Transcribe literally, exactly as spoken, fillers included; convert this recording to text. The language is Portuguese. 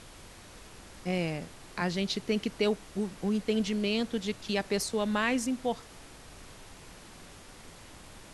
É, a gente tem que ter o, o, o entendimento de que a pessoa mais importante